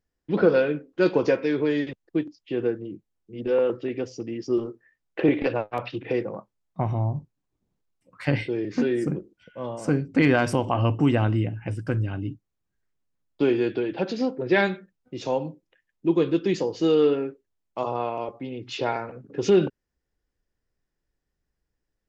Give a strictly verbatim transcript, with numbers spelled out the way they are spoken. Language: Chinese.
不可能，这国家队会会觉得你你的这个实力是可以跟他匹配的嘛？哦吼 ，OK，对，所以所以呃，所以对你来说反而不压力啊，还是更压力？对对对，他就是好像你从如果你的对手是啊、呃比你强，可是